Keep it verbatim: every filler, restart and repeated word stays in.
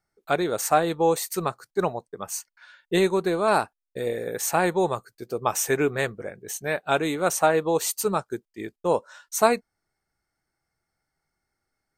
あるいは細胞質膜っていうのを持ってます。英語では、えー、細胞膜っていうと、まあ、セルメンブレンですね。あるいは細胞質膜っていうと、細